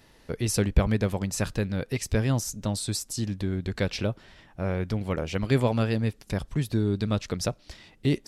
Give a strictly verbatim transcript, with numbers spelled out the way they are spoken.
et ça lui permet d'avoir une certaine expérience dans ce style de, de catch-là. Euh, donc voilà, j'aimerais voir Marie-Aimée faire plus de, de matchs comme ça. Et